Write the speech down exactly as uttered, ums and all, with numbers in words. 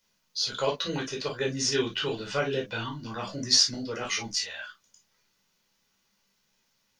Ce canton était organisé autour de Vals-les-Bains dans l'arrondissement de Largentière.